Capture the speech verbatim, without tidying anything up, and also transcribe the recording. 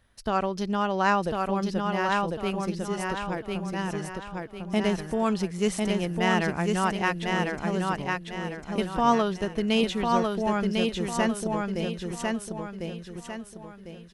Aristotle did not allow that forms of natural things exist apart from matter, and as forms existing in matter are not actually, it follows that the natures or forms of the sensible things